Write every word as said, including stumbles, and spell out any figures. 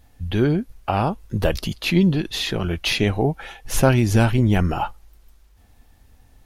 de à d'altitude sur le Cerro Sarisariñama.